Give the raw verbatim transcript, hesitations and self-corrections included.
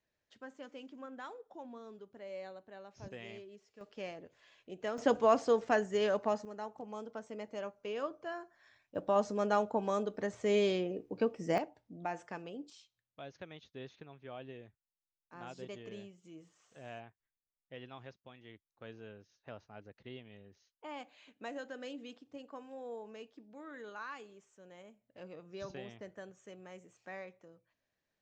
Tipo assim, eu tenho que mandar um comando para ela, para ela fazer Sim. isso que eu quero. Então, se eu posso fazer, eu posso mandar um comando para ser minha terapeuta, eu posso mandar um comando para ser o que eu quiser, basicamente. Basicamente, desde que não viole as nada diretrizes. De... É, ele não responde coisas relacionadas a crimes. É, mas eu também vi que tem como meio que burlar isso, né? Eu, eu vi alguns Sim. tentando ser mais esperto.